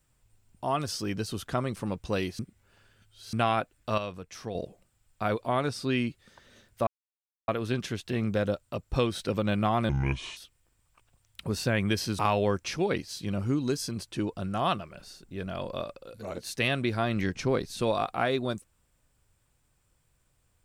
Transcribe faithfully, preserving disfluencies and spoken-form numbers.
honestly, this was coming from a place not of a troll. I honestly thought, thought it was interesting that a, a post of an anonymous was saying this is our choice. You know, who listens to anonymous? You know, uh, right. Stand behind your choice. So I, I went